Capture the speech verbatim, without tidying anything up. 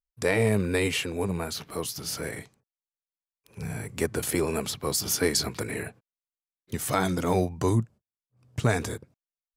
Damnation, what am I supposed to say? I get the feeling I'm supposed to say something here. You find that old boot? Plant it.